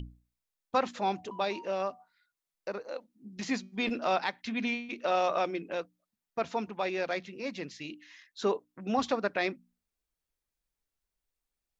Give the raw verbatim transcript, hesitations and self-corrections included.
performed by uh, uh, this has been uh, actively uh, I mean uh, performed by a writing agency. So most of the time